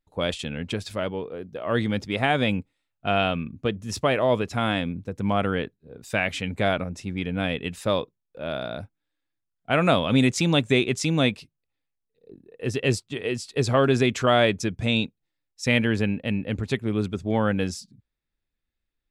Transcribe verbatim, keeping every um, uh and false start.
question or justifiable uh, argument to be having. Um, but despite all the time that the moderate faction got on T V tonight, it felt, uh, I don't know. I mean, it seemed like they, it seemed like as, as, as, as hard as they tried to paint Sanders and, and, and particularly Elizabeth Warren as